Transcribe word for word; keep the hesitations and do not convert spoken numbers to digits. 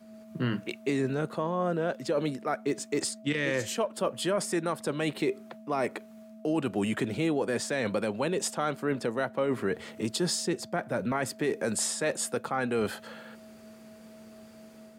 mm. in the corner. Do you know what I mean? Like it's it's yeah. it's chopped up just enough to make it like audible. You can hear what they're saying, but then when it's time for him to rap over it, it just sits back that nice bit and sets the kind of